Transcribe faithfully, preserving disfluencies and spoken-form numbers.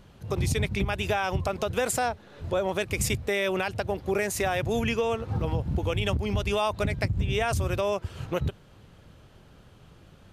Condiciones climáticas un tanto adversas, podemos ver que existe una alta concurrencia de público, los puconinos muy motivados con esta actividad, sobre todo nuestros